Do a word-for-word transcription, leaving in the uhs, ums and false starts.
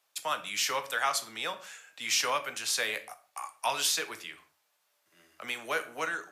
respond? Do you show up at their house with a meal? Do you show up and just say, I'll just sit with you? I mean, what what are